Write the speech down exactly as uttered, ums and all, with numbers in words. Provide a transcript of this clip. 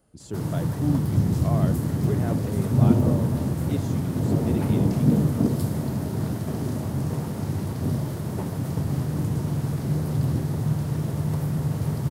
certified food users are, we have a lot of issues mitigating people.